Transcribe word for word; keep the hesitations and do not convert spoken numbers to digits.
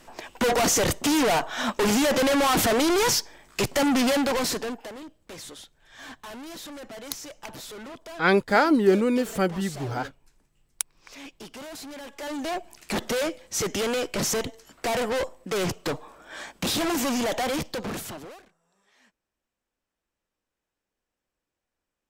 poco asertiva. Hoy día tenemos a familias que están viviendo con setenta mil pesos. A mí eso me parece absoluta. Anka mienune fabiguha. Y creo, señor alcalde, que usted se tiene que hacer cargo de esto. Dejemos de dilatar esto, por favor.